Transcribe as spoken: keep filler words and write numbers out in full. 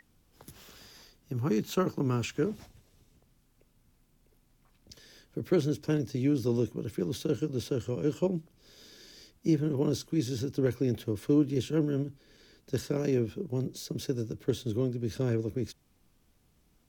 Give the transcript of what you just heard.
Im hayit tzarich l'mashka. If a person is planning to use the liquid, even if one squeezes it directly into a food, yesh omrim techayev. Some say that the person is going to be chayev, like we